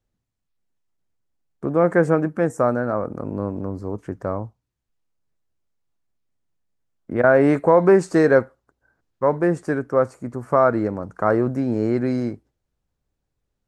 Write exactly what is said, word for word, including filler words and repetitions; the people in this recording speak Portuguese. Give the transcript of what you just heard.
Tudo é uma questão de pensar, né? na- no- no- nos outros e tal. E aí, qual besteira, qual besteira tu acha que tu faria, mano? Caiu o dinheiro e